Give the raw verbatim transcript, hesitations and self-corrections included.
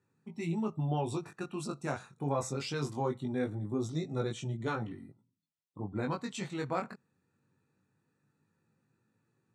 Те имат мозък като за тях. Това са шест двойки нервни възли, наречени ганглии. Проблемът е, че хлебарката